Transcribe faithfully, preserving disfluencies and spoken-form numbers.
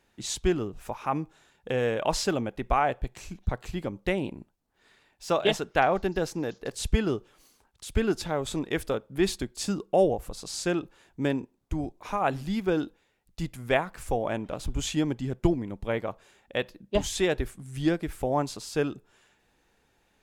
i spillet for ham, øh, også selvom at det bare er et par, kl- par klik om dagen. Så ja. altså, der er jo den der sådan, at, at spillet, spillet tager jo sådan efter et vist stykke tid over for sig selv, men du har alligevel dit værk foran dig, som du siger med de her dominobrikker, at ja. du ser det virke foran sig selv.